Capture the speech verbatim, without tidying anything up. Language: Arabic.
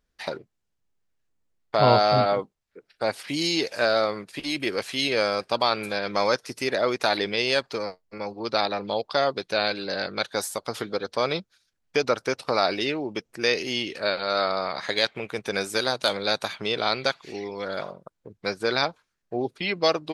حلو. ف اه فهمت. ففي آم، في بيبقى في آه، طبعا مواد كتير قوي تعليمية بتبقى موجودة على الموقع بتاع المركز الثقافي البريطاني. تقدر تدخل عليه وبتلاقي آه، حاجات ممكن تنزلها، تعمل لها تحميل عندك و- وتنزلها. وفي برضو